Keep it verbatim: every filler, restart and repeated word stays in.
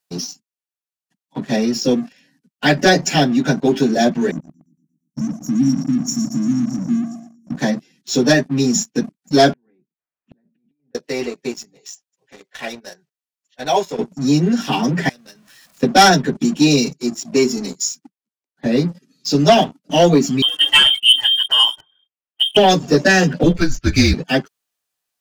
Okay, so at that time you can go to the library. Okay, so that means the library, the daily business. Okay, 开门. And also 银行开门, the bank begin its business. Okay, so not always means the bank opens the gate.